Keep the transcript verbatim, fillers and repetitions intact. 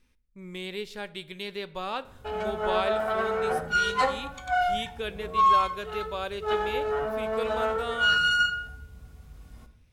मेरे शा डिग्गने दे बाद मोबाइल फोन दी स्क्रीन गी ठीक करने दी लागत दे बारे च में फिकरमंद आं।